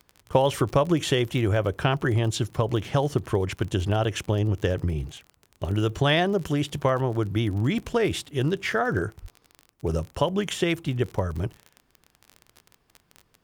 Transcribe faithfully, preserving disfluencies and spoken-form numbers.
calls for public safety to have a comprehensive public health approach, but does not explain what that means. Under the plan, the police department would be replaced in the charter with a public safety department